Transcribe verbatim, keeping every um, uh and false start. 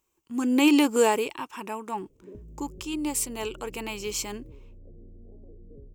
मोननै लोगोआरि आफादाव दं, कुकी नेशनेल अर्गेनाइजेशन